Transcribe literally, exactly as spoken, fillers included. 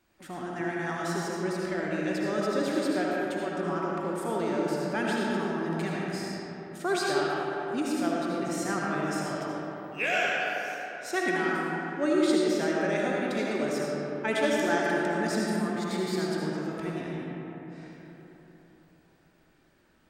in their analysis of risk parity, as well as disrespectful toward the model portfolios, eventually calling them gimmicks. First off, these fellows need a sound bite assault. Yes! Second off, well, you should decide, but I hope you take a listen. I just laughed at their misinformed two cents worth of opinion.